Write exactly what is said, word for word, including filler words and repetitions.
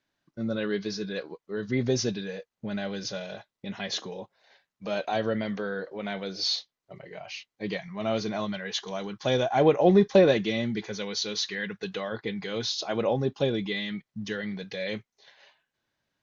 and then I revisited it revisited it when I was uh in high school. But I remember when I was, oh my gosh, again, when I was in elementary school, I would play that. I would only play that game because I was so scared of the dark and ghosts. I would only play the game during the day.